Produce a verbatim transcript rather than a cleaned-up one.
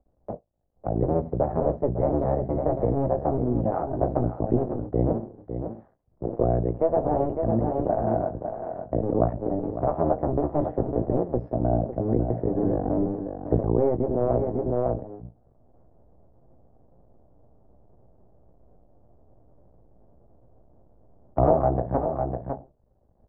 علمني السباحة بس اداني عارف انت كأني رسم رسم الطريق قدامي قدامي وبعد كده بقى كملت بقى لوحدي يعني الصراحة ما كملتش في التدريب بس أنا كملت في في الهواية دي اللي هي دي اللي هو اه عندك حق عندك حق